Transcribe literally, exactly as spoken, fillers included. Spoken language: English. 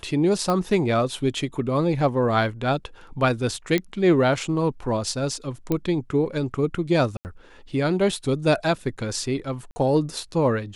He knew something else which he could only have arrived at by the strictly rational process of putting two and two together. He understood the efficacy of cold storage.